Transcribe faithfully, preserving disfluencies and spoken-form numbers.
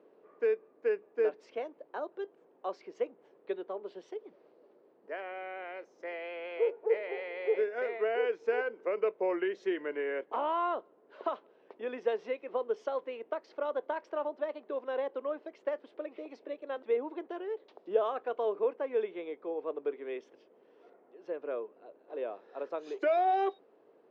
Maar het schijnt, help het, als je zingt. Kun je het anders eens zingen? De Wij zijn van de politie, meneer. Ah, ha. Jullie zijn zeker van de cel tegen taxfraude, taakstrafontwijking, tovenarij, toernooiflex, tijdverspilling, tegenspreken en tweehoevigen terreur? Ja, ik had al gehoord dat jullie gingen komen van de burgemeester. Zijn vrouw, allee ja, haar zang... Stop!